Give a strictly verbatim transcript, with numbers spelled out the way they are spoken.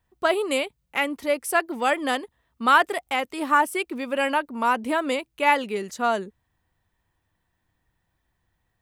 पहिने एन्थ्रेक्सक वर्णन मात्र ऐतिहासिक विवरणक माध्यमे कयल गेल छल।